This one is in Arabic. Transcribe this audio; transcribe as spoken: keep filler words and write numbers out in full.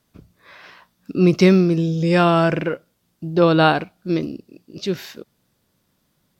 مئتين مليار دولار من شوف